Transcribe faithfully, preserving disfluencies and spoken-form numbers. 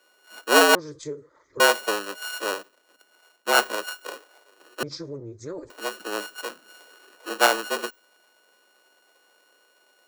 Можете ничего не делать.